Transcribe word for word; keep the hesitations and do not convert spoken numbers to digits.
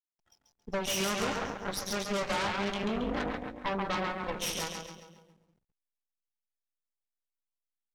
De jove es traslladà a Irlanda, on va créixer.